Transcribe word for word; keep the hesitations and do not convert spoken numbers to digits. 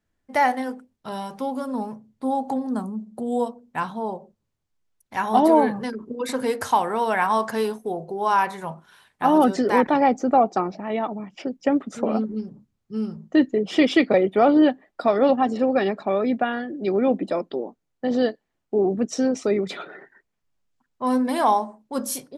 带那个呃多功能多功能锅，然后然后就是哦那个锅是可以烤肉，然后可以火锅啊这种，然后哦，知我就带。大概知道长啥样，哇，这真不错。嗯嗯嗯对对，是是可以，主要是烤肉的话，其实我感觉烤肉一般牛肉比较多，但是我不吃，所以我就 我没有，我记